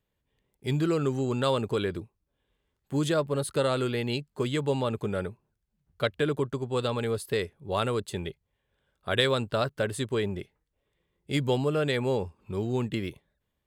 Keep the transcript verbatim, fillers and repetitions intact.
ఇందులో నువ్వు ఉన్నావనుకోలేదు. పూజా పునస్కారాలు లేని కొయ్యబొమ్మ అనుకున్నాను. కట్టెలు కొట్టుకుపోదామని వస్తే వాన వచ్చింది. అడేవంతా తడిసిపోయింది. ఈ బొమ్మలోనేమో నువ్వు ఉంటివి.